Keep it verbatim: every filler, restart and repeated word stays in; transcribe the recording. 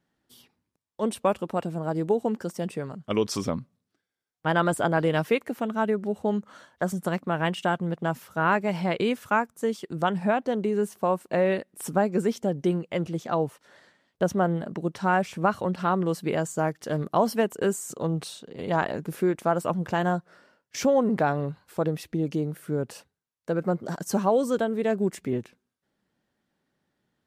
Und Sportreporter von Radio Bochum, Christian Schürmann. Hallo zusammen. Mein Name ist Annalena Fedke von Radio Bochum. Lass uns direkt mal reinstarten mit einer Frage. Herr E. fragt sich, wann hört denn dieses VfL Zwei-Gesichter-Ding endlich auf? Dass man brutal schwach und harmlos, wie er es sagt, ähm, auswärts ist. Und ja, gefühlt war das auch ein kleiner Schongang vor dem Spiel gegen Fürth, damit man zu Hause dann wieder gut spielt.